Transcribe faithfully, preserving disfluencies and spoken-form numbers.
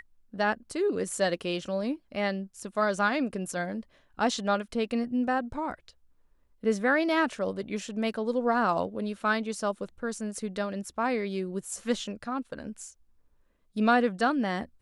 That, too, is said occasionally, and, so far as I am concerned, I should not have taken it in bad part. It is very natural that you should make a little row when you find yourself with persons who don't inspire you with sufficient confidence. You might have done that